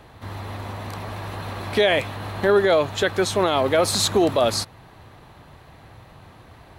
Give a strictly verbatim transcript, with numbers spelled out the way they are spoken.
Okay, here we go. Check this one out. We got us a school bus.